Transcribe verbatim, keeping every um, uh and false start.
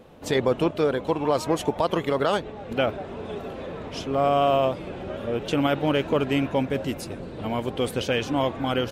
Ți-ai bătut recordul la smulți cu patru kilograme? Da. Și la cel mai bun record din competiție. Am avut o sută șaizeci și nouă, acum am reușit